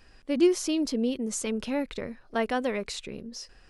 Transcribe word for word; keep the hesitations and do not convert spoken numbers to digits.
They do seem to meet in the same character, like other extremes.